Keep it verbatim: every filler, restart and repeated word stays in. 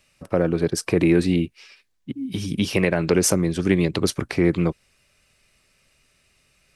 para los seres queridos y, y, y generándoles también sufrimiento, pues porque no